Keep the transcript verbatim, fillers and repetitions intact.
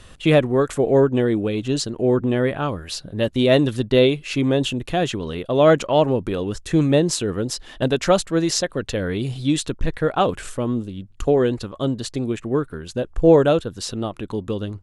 She had worked for ordinary wages and ordinary hours, and at the end of the day she mentioned casually a large automobile with two men servants and a trustworthy secretary used to pick her out from the torrent of undistinguished workers that poured out of the synoptical building.